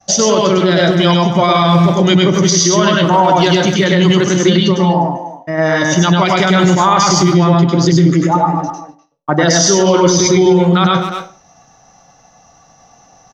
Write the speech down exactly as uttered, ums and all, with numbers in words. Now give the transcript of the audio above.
Adesso te l'ho detto, mi occupa un po' come professione, però dirti che è il mio preferito, eh, fino a qualche anno fa seguivo anche per esempio il calcio. Adesso lo seguo una